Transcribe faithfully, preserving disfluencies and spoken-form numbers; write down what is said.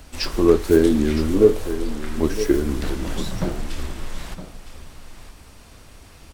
Çikolataya yanında boş çevirmedi.